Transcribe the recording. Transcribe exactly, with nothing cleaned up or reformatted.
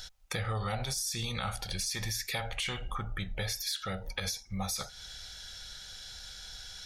The horrendous scene after the city's capture could be best described as massacre.